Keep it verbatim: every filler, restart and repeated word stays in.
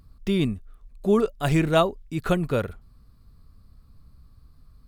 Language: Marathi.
तीन कुळ अहिरराव इखनकर